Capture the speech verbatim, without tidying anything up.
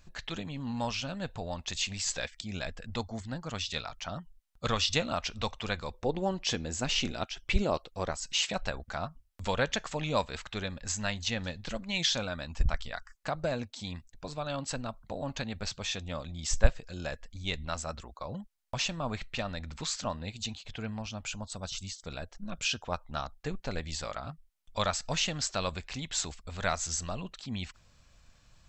którymi możemy połączyć listewki L E D do głównego rozdzielacza, rozdzielacz, do którego podłączymy zasilacz, pilot oraz światełka, woreczek foliowy, w którym znajdziemy drobniejsze elementy takie jak kabelki, pozwalające na połączenie bezpośrednio listew L E D jedna za drugą, osiem małych pianek dwustronnych, dzięki którym można przymocować listwy L E D na przykład na tył telewizora oraz osiem stalowych klipsów wraz z malutkimi